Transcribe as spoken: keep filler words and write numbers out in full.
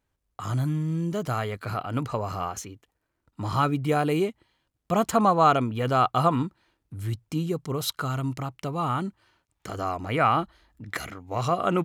आनन्ददायकः अनुभवः आसीत्, महाविद्यालये प्रथमवारं यदा अहं वित्तीयपुरस्कारं प्राप्तवान् तदा मया गर्वः अनुभूतः।